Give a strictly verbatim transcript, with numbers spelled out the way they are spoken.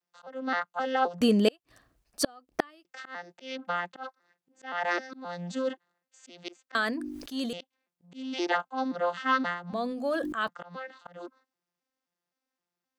अरूमा अलाउद्दिनले चगताई खानतेबाट जारान मन्जुर सिविस्तान किले दिल्ली र अमरोहामा मङ्गोल आक्रमणहरू